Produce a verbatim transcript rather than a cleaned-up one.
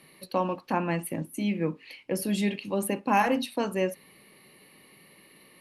estômago está mais sensível, eu sugiro que você pare de fazer